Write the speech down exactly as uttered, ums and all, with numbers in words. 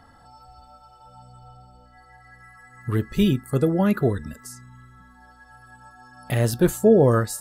Repeat for the y coordinates. As before,